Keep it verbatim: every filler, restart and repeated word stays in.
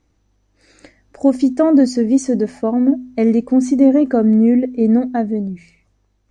Profitant de ce vice de forme, elle les considérait comme nuls et non avenus.